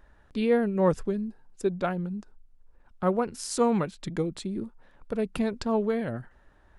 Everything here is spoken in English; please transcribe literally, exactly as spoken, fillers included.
"Dear North Wind," said Diamond, "I want so much to go to you, but I can't tell where."